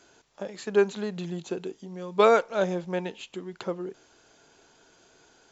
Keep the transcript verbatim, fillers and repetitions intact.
I accidentally deleted the email, but I have managed to recover it.